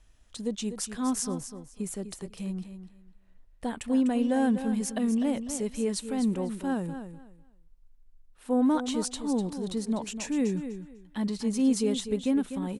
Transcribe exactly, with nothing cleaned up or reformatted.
"To the Duke's castle," he said to the king, "that we may learn from his own lips if he is friend or foe. For much is told that is not true, and it is easier to begin a fight